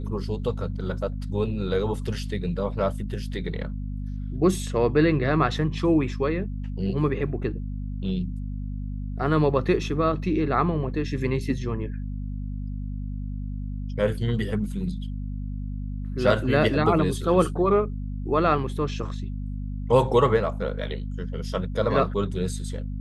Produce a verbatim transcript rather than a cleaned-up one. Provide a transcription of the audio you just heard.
كروشوطه كانت اللي خدت جون اللي جابه في تير شتيجن ده، واحنا عارفين تير شتيجن يعني. بص هو بيلينجهام عشان شوي شويه مم. وهما بيحبوا كده. مم. انا ما بطيقش بقى طيق العمى وما بطيقش فينيسيوس جونيور. مش عارف مين بيحب فينيسيوس، مش لا عارف مين لا لا بيحب على فينيسيوس مستوى اصلا. الكوره ولا على المستوى الشخصي. هو الكوره بيلعب يعني، مش مش هنتكلم عن لا كوره فينيسيوس يعني.